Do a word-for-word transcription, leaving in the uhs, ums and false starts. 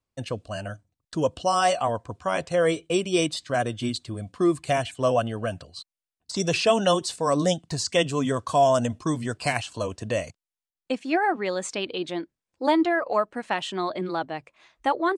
financial planner to apply our proprietary eighty-eight strategies to improve cash flow on your rentals. See the show notes for a link to schedule your call and improve your cash flow today. If you're a real estate agent, lender, or professional in Lubbock that wants